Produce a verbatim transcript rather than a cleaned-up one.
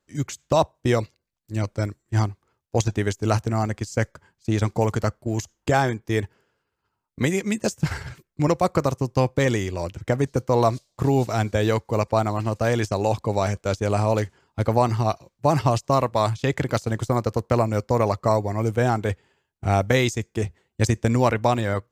yksi tappio, joten ihan positiivisesti lähtenyt ainakin se season kolmekymmentäkuusi käyntiin. Mitäs, mun on pakko tarttua tuohon peli-iloon. Kävitte tuolla Groove N T:n joukkueella painamassa noita Elisan lohkovaihetta, ja siellähän oli aika vanhaa, vanhaa starpaa. Shakerin kanssa, niin kuin sanoit, että olet pelannut jo todella kauan. Oli Veandi, ää, Basicki ja sitten nuori Banjo,